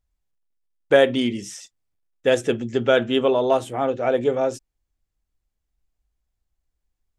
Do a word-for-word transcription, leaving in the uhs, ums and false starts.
bad deeds. That's the, the bad people Allah subhanahu wa ta'ala give us